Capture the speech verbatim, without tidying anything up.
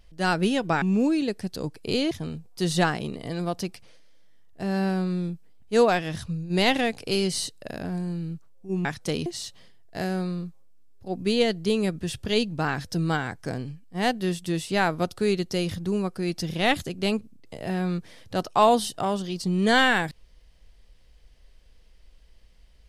daar weerbaar moeilijk het ook is te zijn. En wat ik um, heel erg merk is um, hoe maar tegen is. Um, probeer dingen bespreekbaar te maken. Hè? Dus, dus ja, wat kun je er tegen doen? Wat kun je terecht? Ik denk um, dat als, als er iets naar